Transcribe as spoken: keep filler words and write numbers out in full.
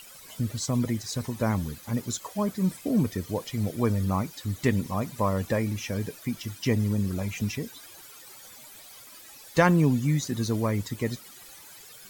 for somebody to settle down with, and it was quite informative watching what women liked and didn't like via a daily show that featured genuine relationships. Daniel used it as a way to get